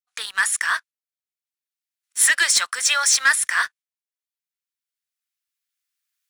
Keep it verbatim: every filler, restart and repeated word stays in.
っていますか？すぐ食事をしますか？